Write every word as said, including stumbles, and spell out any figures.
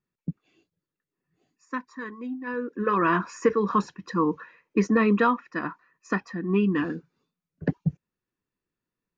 Saturnino Lora Civil Hospital is named after Saturnino.